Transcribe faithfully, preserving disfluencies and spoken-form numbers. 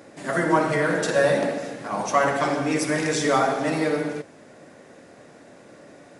Everyone here today, I'll try to come to me as many as you, many of